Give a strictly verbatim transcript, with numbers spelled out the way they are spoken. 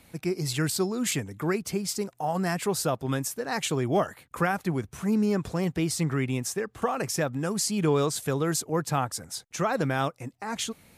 is your solution to great-tasting, all-natural supplements that actually work. Crafted with premium plant-based ingredients, their products have no seed oils, fillers, or toxins. Try them out and actually...